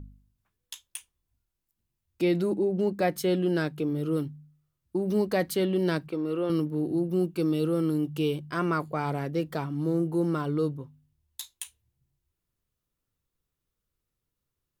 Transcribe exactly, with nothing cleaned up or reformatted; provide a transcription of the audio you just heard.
Kedu ugwu kacha elu na Cameroon? Ugwu kacha elu na Cameroon bụ ugwu Cameroon nke a makwaara dịka Mongo Malobo.